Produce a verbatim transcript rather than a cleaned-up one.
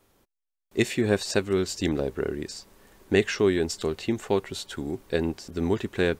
If you have several Steam libraries, make sure you install Team Fortress two and the multiplayer